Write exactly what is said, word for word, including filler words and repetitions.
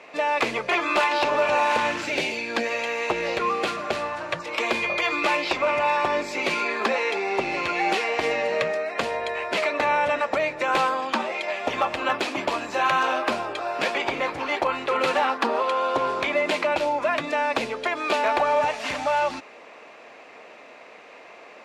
Can you be my Shivaransi? Can you be my Shivaransi? Nikangala na breakdown, imafuna kunikonza, baby ine kunikondolo lako, ile nikanuvana. Can you be my Shivaransi?